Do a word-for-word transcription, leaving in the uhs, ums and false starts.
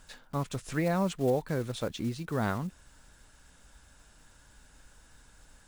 After three hours' walk over such easy ground,